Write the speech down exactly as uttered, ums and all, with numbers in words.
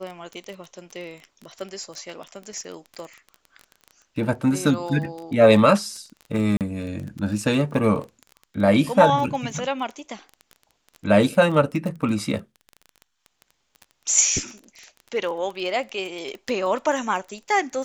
de Martita es bastante, bastante social, bastante seductor. Sí, es bastante seductor. Y Pero, además, eh, no sé si sabías, pero la ¿cómo hija de vamos a Martita, convencer a Martita? la hija de Martita es policía. Pero viera que peor para Martita,